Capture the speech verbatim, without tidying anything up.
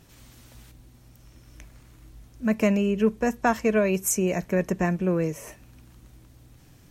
Mae gen i rywbeth bach i roi i ti ar gyfer dy ben-blwydd.